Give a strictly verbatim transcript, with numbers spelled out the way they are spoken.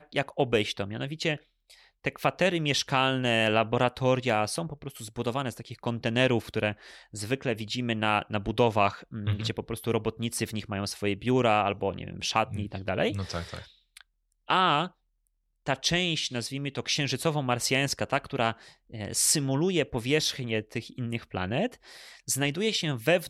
jak obejść to. Mianowicie te kwatery mieszkalne, laboratoria są po prostu zbudowane z takich kontenerów, które zwykle widzimy na, na budowach, mhm. gdzie po prostu robotnicy w nich mają swoje biura albo, nie wiem, szatnie i tak dalej. No tak, tak. A ta część, nazwijmy to księżycowo-marsjańska, ta, która symuluje powierzchnię tych innych planet, znajduje się wew-